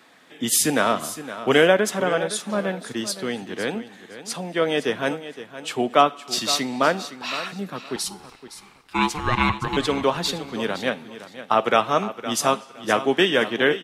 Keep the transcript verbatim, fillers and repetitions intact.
있으나 오늘날을 살아가는 수많은 그리스도인들은 성경에 대한 조각 지식만 많이 갖고 있습니다. 그 정도 하신 분이라면 아브라함, 이삭, 야곱의 이야기를